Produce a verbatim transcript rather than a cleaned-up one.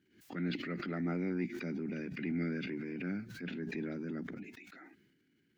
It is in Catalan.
Quan es proclamà la dictadura de Primo de Rivera es retirà de la política.